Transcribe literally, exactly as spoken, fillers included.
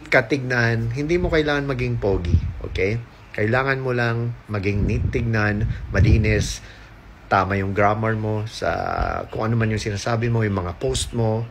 katignan, hindi mo kailangan maging pogi. Okay? Kailangan mo lang maging neat tignan, malinis, tama yung grammar mo sa kung ano man yung sinasabi mo, yung mga post mo,